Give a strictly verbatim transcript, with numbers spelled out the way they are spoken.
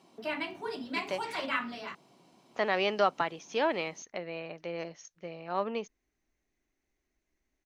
แกแม่งพูดอย่างนี้แม่ง ¿viste? โคตรใจดำเลยอ่ะ Están habiendo apariciones de, de, de ovnis